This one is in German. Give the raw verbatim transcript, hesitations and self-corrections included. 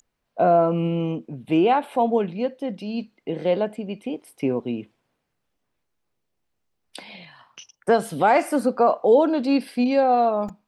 Ähm, wer formulierte die Relativitätstheorie? Das weißt du sogar ohne die vier